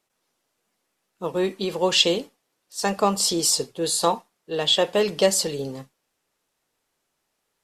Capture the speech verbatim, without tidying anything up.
Rue Yves Rocher, cinquante-six, deux cents La Chapelle-Gasseline